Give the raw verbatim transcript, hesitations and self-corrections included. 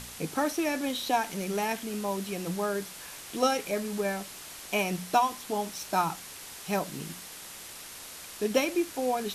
A person has been shot and a laughing emoji and the words blood everywhere and thoughts won't stop. Help me. The day before the